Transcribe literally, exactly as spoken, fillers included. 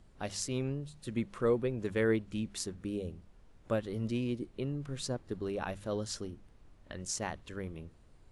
I seemed to be probing the very deeps of being, but indeed imperceptibly I fell asleep and sat dreaming.